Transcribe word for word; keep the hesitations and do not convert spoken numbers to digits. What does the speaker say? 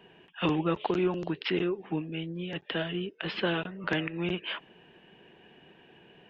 avuga ko yungutse ubumenyi atari asanganywe